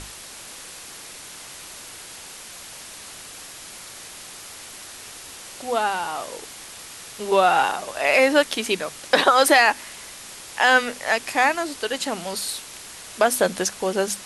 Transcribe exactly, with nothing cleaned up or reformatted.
Wow. Wow. Eso aquí sí no. O sea, am, acá nosotros le echamos bastantes cosas